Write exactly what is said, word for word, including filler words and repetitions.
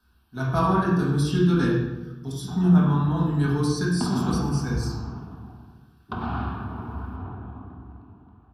La parole est à Monsieur Delay, pour soutenir l'amendement numéro sept cent soixante-seize.